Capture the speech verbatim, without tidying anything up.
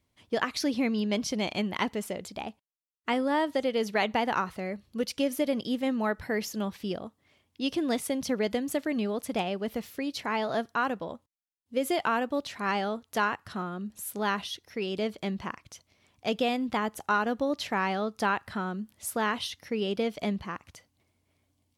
You'll actually hear me mention it in the episode today. I love that it is read by the author, which gives it an even more personal feel. You can listen to Rhythms of Renewal today with a free trial of Audible. Visit audibletrial.com slash creative impact. Again, that's audibletrial.com slash creative impact.